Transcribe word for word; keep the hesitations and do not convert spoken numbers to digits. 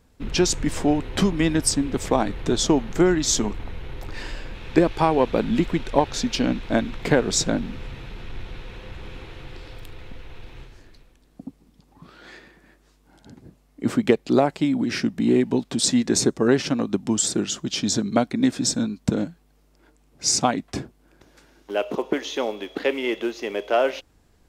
just before two minutes in the flight, so very soon. They are powered by liquid oxygen and kerosene. If we get lucky, we should be able to see the separation of the boosters, which is a magnificent uh, sight. La propulsion du premier et deuxième étage.